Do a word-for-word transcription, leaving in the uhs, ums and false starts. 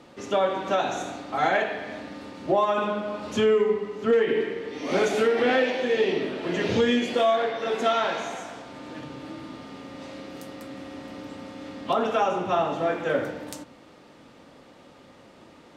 Start the test, all right? One, two, three. Mister Mathy, would you please start the test? one hundred thousand pounds right there.